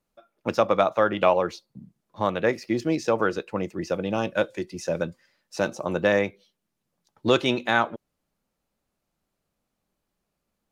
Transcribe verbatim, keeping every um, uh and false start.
It's up about thirty dollars on the day. Excuse me. Silver is at twenty-three seventy-nine, up fifty-seven cents on the day. Looking at